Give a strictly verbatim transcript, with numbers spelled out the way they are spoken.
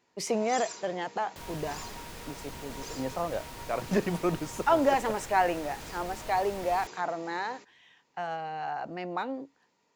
Pusingnya ternyata udah di situ gitu. Nyesal nggak karena jadi produser? Oh enggak, sama sekali enggak. Sama sekali enggak, karena uh, memang